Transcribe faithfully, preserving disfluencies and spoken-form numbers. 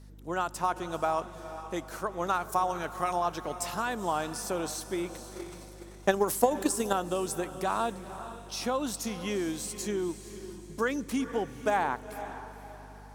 We're not talking about, a, we're not following a chronological timeline, so to speak, and we're focusing on those that God chose to use to bring people back